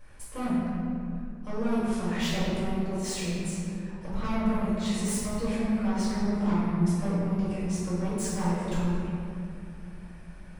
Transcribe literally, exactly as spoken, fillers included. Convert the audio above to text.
Then, a light flashed at the end of the streets. The pine bridge, suspended from the crossroad line, was opened against the white sky of dawn.